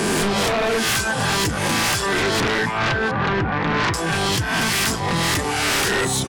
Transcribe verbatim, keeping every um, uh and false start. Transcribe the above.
It's